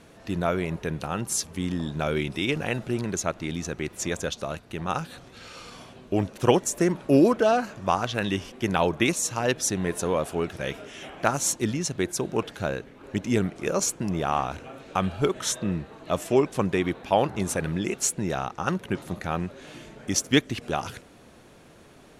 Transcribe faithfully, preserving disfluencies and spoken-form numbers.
Die neue Intendanz will neue Ideen einbringen, das hat die Elisabeth sehr, sehr stark gemacht. Und trotzdem, oder wahrscheinlich genau deshalb sind wir jetzt so erfolgreich, dass Elisabeth Sobotka mit ihrem ersten Jahr am höchsten Erfolg von David Pound in seinem letzten Jahr anknüpfen kann, ist wirklich beachtlich.